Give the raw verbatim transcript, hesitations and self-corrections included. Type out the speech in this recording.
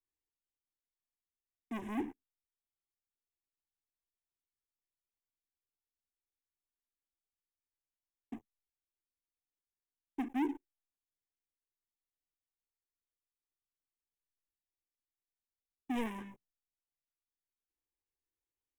Mhm. Mhm. Ja.